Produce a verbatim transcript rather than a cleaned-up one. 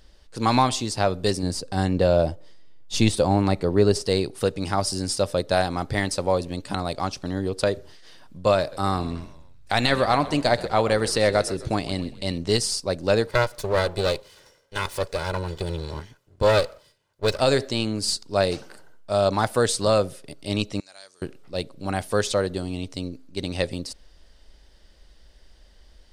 because my mom, she used to have a business, and uh, she used to own like a real estate, flipping houses and stuff like that. And my parents have always been kind of like entrepreneurial type. But um, I never, I don't think I, could, I would ever say I got to the point in, in this like leathercraft to where I'd be like, nah, fuck that, I don't want to do it anymore. But with other things, like uh, my first love, anything that I ever, like when I first started doing anything, getting heavy into